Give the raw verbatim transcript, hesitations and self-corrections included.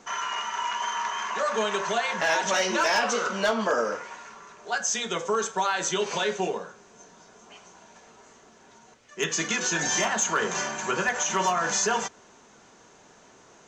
You're going to play magic, play number. magic number. Let's see the first prize you'll play for. It's a Gibson gas range with an extra large self.